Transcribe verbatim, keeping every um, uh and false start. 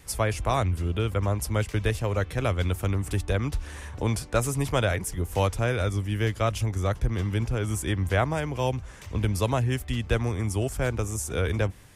zwei sparen würde, wenn man zum Beispiel Dächer oder Kellerwände vernünftig dämmt. Und das ist nicht mal der einzige Vorteil. Also wie wir gerade schon gesagt haben, im Winter ist es eben wärmer im Raum und im Sommer hilft die Dämmung insofern, dass es äh, in der